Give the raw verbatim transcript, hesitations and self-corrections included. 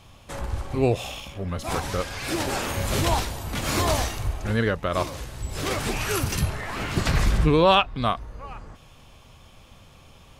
Oh, almost bricked it. I need to get better. No.